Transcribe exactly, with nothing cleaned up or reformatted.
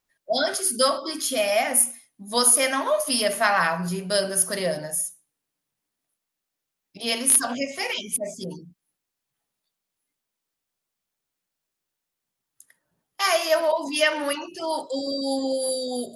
Antes do B T S, você não ouvia falar de bandas coreanas. E eles são referência, assim. É, e eu ouvia muito o